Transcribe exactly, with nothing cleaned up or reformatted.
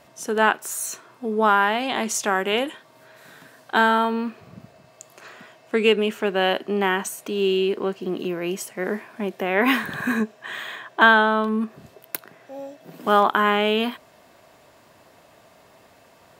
So that's why I started. Um, forgive me for the nasty looking eraser right there. um, well, I